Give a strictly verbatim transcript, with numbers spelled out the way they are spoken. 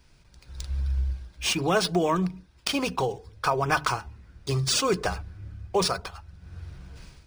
She was born Kimiko Kawanaka in Suita, Osaka.